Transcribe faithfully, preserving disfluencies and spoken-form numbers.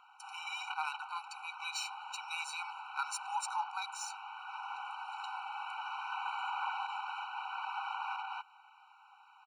and Acting English Gymnasium and Sports Complex.